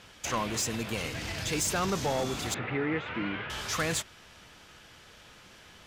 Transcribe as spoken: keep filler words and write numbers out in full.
strongest in the game. Chase down the ball with your superior speed, transfer